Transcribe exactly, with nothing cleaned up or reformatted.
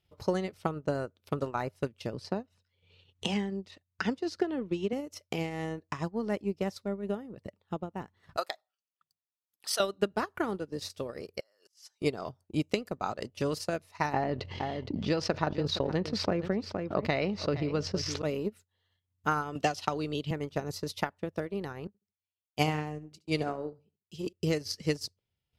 pulling it from the from the life of Joseph. And I'm just going to read it, and I will let you guess where we're going with it. How about that? Okay. So the background of this story is, you know, you think about it. Joseph had had Joseph had been sold into slavery. Slavery. Okay, so okay. he was a slave. Um, that's how we meet him in Genesis chapter thirty-nine. And you know, he his his